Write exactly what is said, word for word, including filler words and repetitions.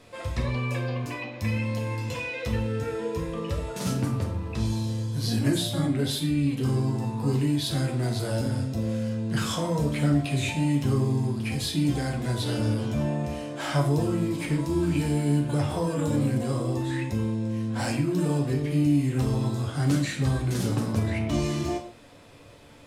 زمستان رسید و گلی سر نزد، به خاکم کشید و کسی در نزد. هوایی که بوی بهارانه داشت، هیولا به پیراهنش لانه داشت.